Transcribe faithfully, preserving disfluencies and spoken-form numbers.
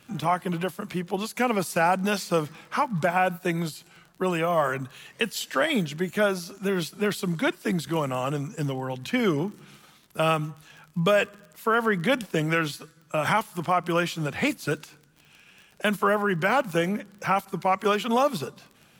and talking to different people, just kind of a sadness of how bad things really are. And it's strange because there's there's some good things going on in, in the world too. Um, but for every good thing, there's uh, half the population that hates it. And for every bad thing, half the population loves it.